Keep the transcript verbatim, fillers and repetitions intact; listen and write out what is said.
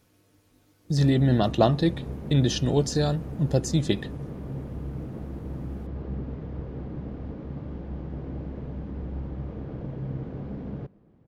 Sie leben im Atlantik, Indischen Ozean und Pazifik.